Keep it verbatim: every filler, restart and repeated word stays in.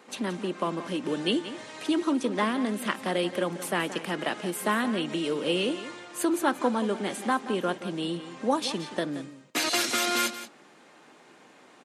ឆ្នាំពីរពាន់ម្ភៃបួននេះខ្ញុំហុងចិន្តានិងសហការីក្រុមផ្សាយជាកាមេរ៉ាភាសានៃ វី អូ เอ សូមស្វាគមន៍អស់លោកអ្នកស្ដាប់ពីរដ្ឋធានី Washington